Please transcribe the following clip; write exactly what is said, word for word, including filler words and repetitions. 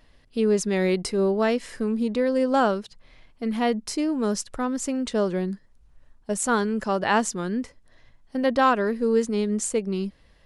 He was married to a wife whom he dearly loved, and had two most promising children, a son called Asmund, and a daughter who was named Signy.